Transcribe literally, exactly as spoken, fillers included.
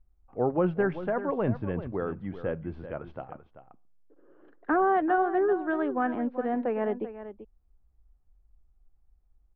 Or was there was several there incidents several where you where said this has got to stop? Uh, no, there was really one incident. I got a